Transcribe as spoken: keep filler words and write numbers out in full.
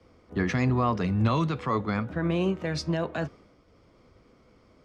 They're trained well, they know the program. For me, there's no other